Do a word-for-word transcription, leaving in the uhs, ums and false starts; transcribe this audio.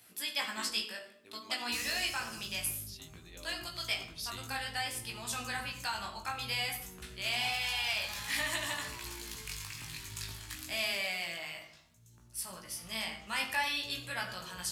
ついて話していくとってもゆるい番組です。ということでサブカル大好きモーショングラフィッカーのおかみです。イエーイえー、そうですね、毎回インプラントの話